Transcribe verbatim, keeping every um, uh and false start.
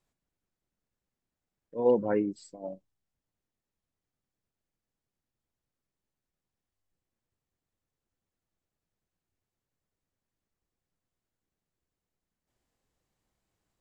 ओ भाई साहब।